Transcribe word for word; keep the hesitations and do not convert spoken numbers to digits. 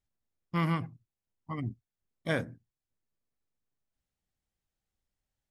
Hı hı. Anladım. Evet.